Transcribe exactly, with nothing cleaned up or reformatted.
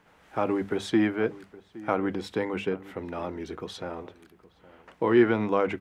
How do we perceive it? How do we distinguish it from non-musical sound? Or even larger